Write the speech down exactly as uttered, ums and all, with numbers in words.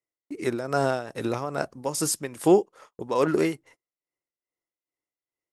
اللي انا اللي هو انا باصص من فوق وبقول له ايه،